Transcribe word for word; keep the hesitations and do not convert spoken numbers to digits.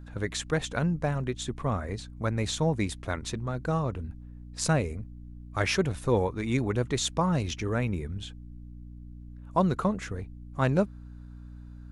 have expressed unbounded surprise when they saw these plants in my garden, saying, "I should have thought that you would have despised geraniums." On the contrary, I love